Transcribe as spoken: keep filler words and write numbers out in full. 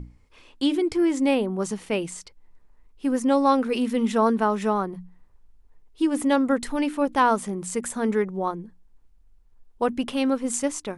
Even to his name was effaced. He was no longer even Jean Valjean. He was number twenty-four thousand six hundred one. What became of his sister?